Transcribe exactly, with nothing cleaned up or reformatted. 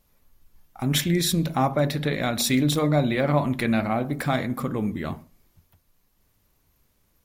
Anschließend arbeitete er als Seelsorger, Lehrer und Generalvikar in Columbia.